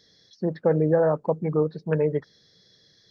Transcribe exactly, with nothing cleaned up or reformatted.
switch कर लीजिए अगर आपको अपनी ग्रोथ इसमें नहीं दिख